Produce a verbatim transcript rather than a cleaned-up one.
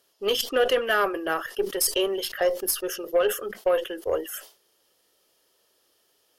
Nicht nur dem Namen nach gibt es Ähnlichkeiten zwischen Wolf und Beutelwolf.